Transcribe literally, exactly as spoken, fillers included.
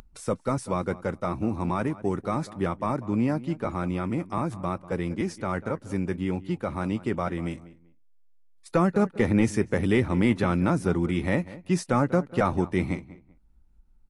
सबका स्वागत करता हूं हमारे पॉडकास्ट व्यापार दुनिया की कहानियां में। आज बात करेंगे स्टार्टअप जिंदगियों की कहानी के बारे में। स्टार्टअप कहने से पहले हमें जानना जरूरी है कि स्टार्टअप क्या होते हैं।